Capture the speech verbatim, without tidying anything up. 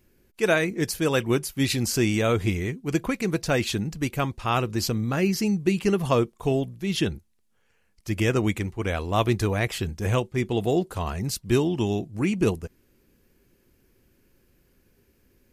G'day, it's Phil Edwards, Vision C E O here, with a quick invitation to become part of this amazing beacon of hope called Vision. Together we can put our love into action to help people of all kinds build or rebuild them.